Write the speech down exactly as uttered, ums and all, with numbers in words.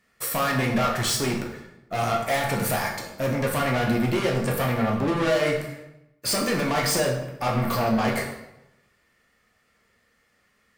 finding Doctor Sleep uh, after the fact. I think they're finding it on D V D. I think they're finding it on Blu-ray. Something that Mike said, I'm going to call Mike.